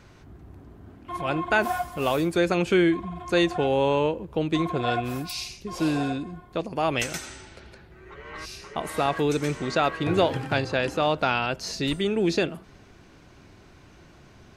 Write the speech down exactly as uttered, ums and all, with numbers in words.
完蛋，老鹰追上去，这一坨工兵可能也是要打大美了。好，斯拉夫这边补下平走，看起来是要打骑兵路线了。